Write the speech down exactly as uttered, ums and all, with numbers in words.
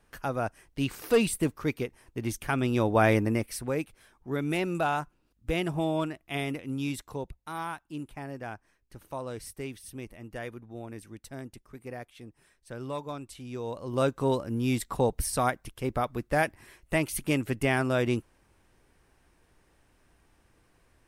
cover the feast of cricket that is coming your way in the next week. Remember, Ben Horne and News Corp are in Canada to follow Steve Smith and David Warner's return to cricket action. So log on to your local News Corp site to keep up with that. Thanks again for downloading.